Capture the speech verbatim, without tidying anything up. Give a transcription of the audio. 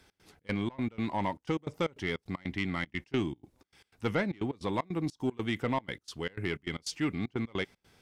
in London on October thirtieth, nineteen ninety-two. The venue was the London School of Economics, where he had been a student in the late